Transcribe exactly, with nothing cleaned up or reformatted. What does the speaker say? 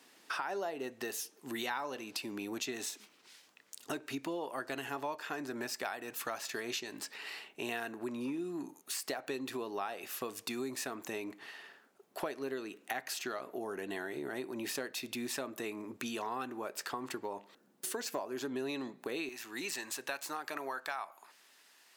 highlighted this reality to me, which is, look, people are going to have all kinds of misguided frustrations. And when you step into a life of doing something quite literally extraordinary, right? When you start to do something beyond what's comfortable, first of all, there's a million ways, reasons that that's not going to work out.